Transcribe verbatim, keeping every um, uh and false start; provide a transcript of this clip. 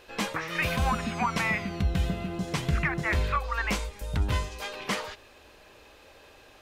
I see you on this one, man. It's got that soul in it.